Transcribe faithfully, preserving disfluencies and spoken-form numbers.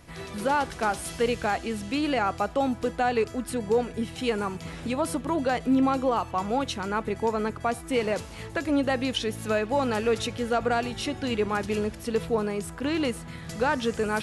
За отказ старика избили, а потом пытали утюгом и феном. Его супруга не могла помочь, она прикована к постели. Так и не добившись своего, налетчики забрали четыре мобильных телефона и скрылись. Гаджеты нашли